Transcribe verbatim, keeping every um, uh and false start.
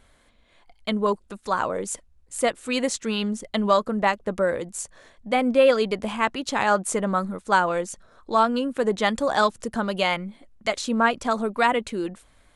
and woke the flowers, set free the streams, and welcomed back the birds. Then daily did the happy child sit among her flowers, longing for the gentle elf to come again, that she might tell her gratitude